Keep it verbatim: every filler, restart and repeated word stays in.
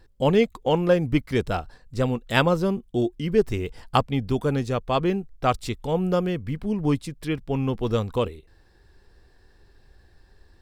অনেক অনলাইন বিক্রেতা, যেমন অ্যামাজন ও ইবেতে, আপনি দোকানে যা পাবেন তার চেয়ে কম দামে বিপুল বৈচিত্র্যের পণ্য প্রদান করে।